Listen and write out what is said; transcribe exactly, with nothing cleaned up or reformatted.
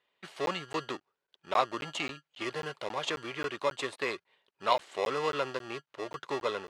Phone ఇవ్వొద్దు. నా గురించి ఏదైనా తమాషా వీడియో రికార్డ్ చేస్తే నా ఫాలోవర్లందర్నీ పోగొట్టుకోగలను.